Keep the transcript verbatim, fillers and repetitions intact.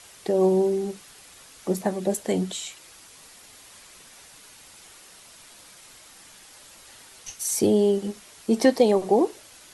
Então, gostava bastante. Sim. E tu tem algum?